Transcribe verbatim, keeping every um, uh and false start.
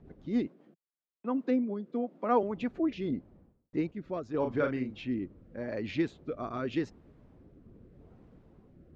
aqui, não tem muito para onde fugir. Tem que fazer, obviamente, é, gest a gestão